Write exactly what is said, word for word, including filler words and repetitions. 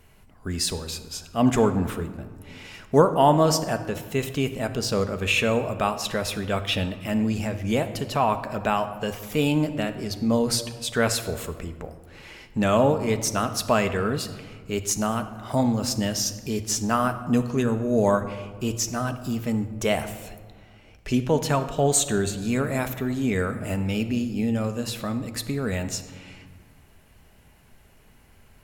resources. I'm Jordan Friedman. We're almost at the fiftieth episode of a show about stress reduction, and we have yet to talk about the thing that is most stressful for people. No, it's not spiders, it's not homelessness, it's not nuclear war, it's not even death. People tell pollsters year after year, and maybe you know this from experience,